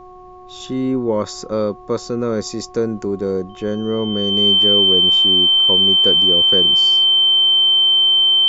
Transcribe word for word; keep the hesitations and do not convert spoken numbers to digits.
she was a personal assistant to the general manager when she committed the offence